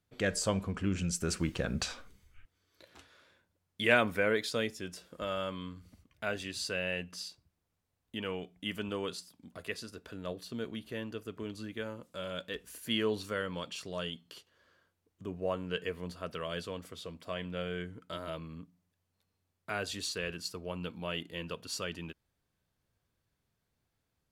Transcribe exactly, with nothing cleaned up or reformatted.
get some conclusions this weekend. Yeah, I'm very excited. Um, as you said, you know, even though it's, I guess it's the penultimate weekend of the Bundesliga, uh, it feels very much like the one that everyone's had their eyes on for some time now. Um, as you said, it's the one that might end up deciding the